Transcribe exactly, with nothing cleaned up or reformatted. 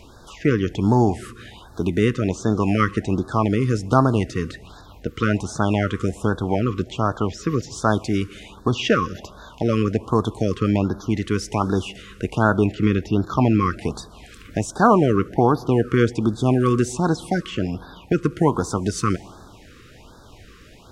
failure to move. The debate on a single market in the economy has dominated. The plan to sign Article thirty-one of the Charter of Civil Society was shelved, along with the protocol to amend the treaty to establish the Caribbean Community and Common Market. As Caroline reports, there appears to be general dissatisfaction with the progress of the summit.